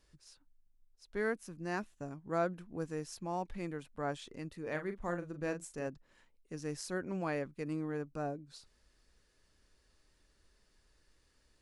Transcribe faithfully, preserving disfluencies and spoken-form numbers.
Spirits of naphtha, rubbed with a small painter's brush into every part of the bedstead, is a certain way of getting rid of bugs.